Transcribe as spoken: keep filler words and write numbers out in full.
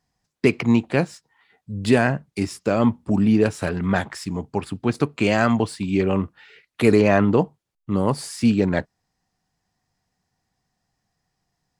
técnicas ya estaban pulidas al máximo. Por supuesto que ambos siguieron creando, ¿no? Siguen